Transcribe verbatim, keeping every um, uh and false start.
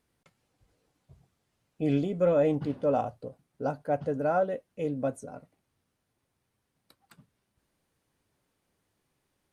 Il libro è intitolato "La cattedrale e il bazar".